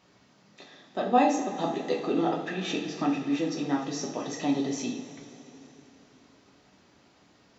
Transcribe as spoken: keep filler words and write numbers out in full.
But why is a public that could not appreciate his contributions enough to support his candidacy?